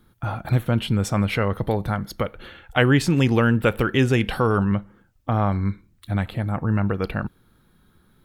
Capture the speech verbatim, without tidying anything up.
uh, and I've mentioned this on the show a couple of times, but I recently learned that there is a term, um, and I cannot remember the term.